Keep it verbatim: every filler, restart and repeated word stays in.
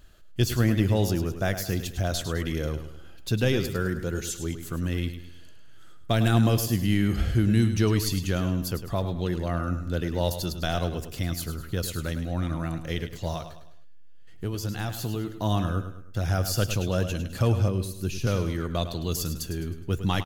It's Randy Halsey with Backstage Pass Radio. Today is very bittersweet for me. By now, most of you who knew Joey C. Jones have probably learned that he lost his battle with cancer yesterday morning around eight o'clock. It was an absolute honor to have such a legend co-host the show you're about to listen to with Mike